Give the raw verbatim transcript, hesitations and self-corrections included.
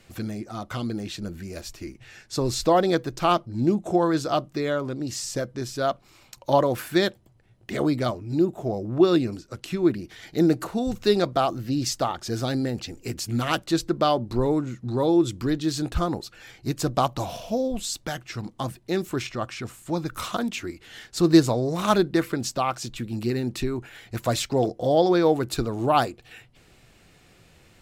uh, combination of V S T. So starting at the top, Nucor is up there. Let me set this up. Auto Fit. There we go. Nucor, Williams, Acuity. And the cool thing about these stocks, as I mentioned, it's not just about bro- roads, bridges, and tunnels. It's about the whole spectrum of infrastructure for the country. So there's a lot of different stocks that you can get into. If I scroll all the way over to the right,